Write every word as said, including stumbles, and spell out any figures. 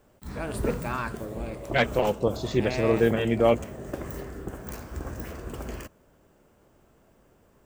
È uno spettacolo, ecco. È top, sì sì, eh. Beh, se lo vedete Miami Dolphins.